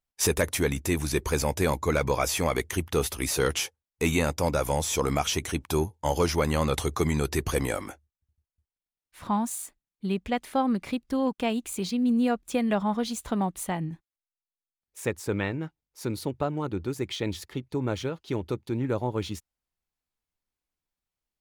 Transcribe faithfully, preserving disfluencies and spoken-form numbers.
Cette actualité vous est présentée en collaboration avec Cryptost Research. Ayez un temps d'avance sur le marché crypto en rejoignant notre communauté premium. France, les plateformes crypto O K X et Gemini obtiennent leur enregistrement P S A N. Cette semaine, ce ne sont pas moins de deux exchanges crypto majeurs qui ont obtenu leur enregistrement.